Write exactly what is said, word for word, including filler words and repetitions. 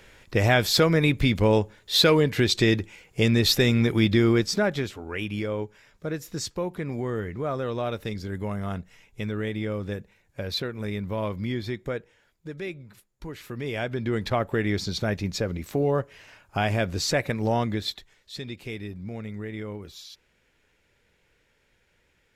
to have so many people so interested in this thing that we do. It's not just radio, but it's the spoken word. Well, there are a lot of things that are going on in the radio that uh, certainly involve music, but the big push for me, I've been doing talk radio since nineteen seventy-four. I have the second longest syndicated morning radio.